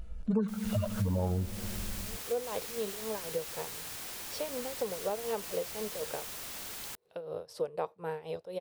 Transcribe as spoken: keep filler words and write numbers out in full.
ลวดลายที่มีเรื่องราวเดียวกันเช่นถ้าสมมติว่าเราทำคอลเลคชันเกี่ยวกับเอ่อสวนดอกไม้ยกตัวอย่าง